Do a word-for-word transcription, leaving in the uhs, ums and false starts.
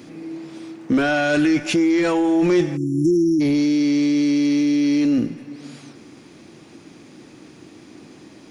مالك يوم الدين.